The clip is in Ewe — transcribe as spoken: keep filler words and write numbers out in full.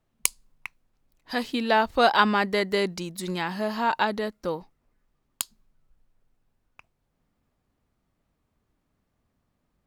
Xexi la ƒe amadede ɖi dunyaheha aɖe tɔ.